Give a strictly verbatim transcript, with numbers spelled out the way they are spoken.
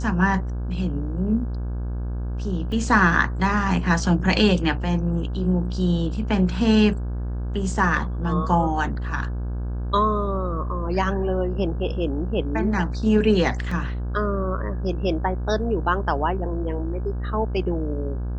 สามารถเห็นผีปีศาจได้ค่ะ ส่วนพระเอกเนี่ยเป็นอิมุกี ที่เป็นเทพปีศาจมังกอ๋อรค่ะ อ๋ออ๋อยังเลยเห็นเห็นเห็นเห็นเป็นหนังพีเรียดค่ะ เออเห็นเห็นไตเติ้ลอยู่บ้างแต่ว่ายังยังไม่ได้เข้าไปดู